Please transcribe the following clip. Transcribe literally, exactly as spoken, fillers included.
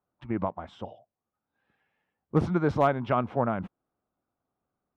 to me about my soul. Listen to this line in John four nine.